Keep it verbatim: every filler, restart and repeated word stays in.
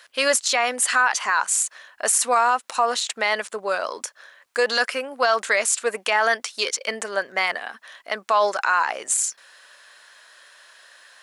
He was James Harthouse, a suave, polished man of the world, good-looking, well-dressed, with a gallant yet indolent manner, and bold eyes.